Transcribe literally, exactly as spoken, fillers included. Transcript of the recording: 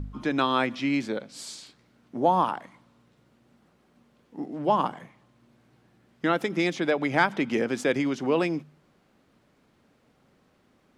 deny Jesus. Why? Why? You know, I think the answer that we have to give is that he was willing